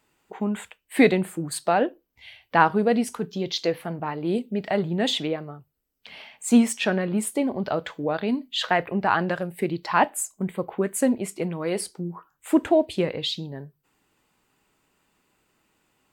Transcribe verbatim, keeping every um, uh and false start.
Zukunft für den Fußball? Darüber diskutiert Stefan Walli mit Alina Schwärmer. Sie ist Journalistin und Autorin, schreibt unter anderem für die Taz und vor kurzem ist ihr neues Buch Futopia erschienen.